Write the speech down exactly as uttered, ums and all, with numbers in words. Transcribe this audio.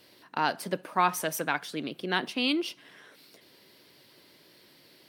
uh, to the process of actually making that change.